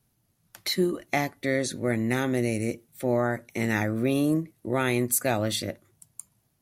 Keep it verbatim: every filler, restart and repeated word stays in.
Two actors were nominated for an Irene Ryan Scholarship.